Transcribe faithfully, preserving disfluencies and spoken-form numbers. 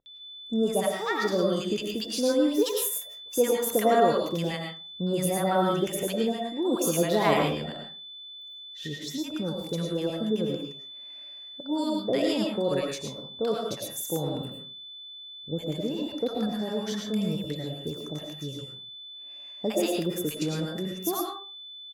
Не захаживал ли ты печной уезд, в село Сковородкино? Не знавал ли господина Гусева жареного? Шишник ногтем мелко говорит: вот даем корочку, тотчас вспомню. В это время кто-то на хорошем коне прикатил к трактиру. Хозяйка выступила на крыльцо,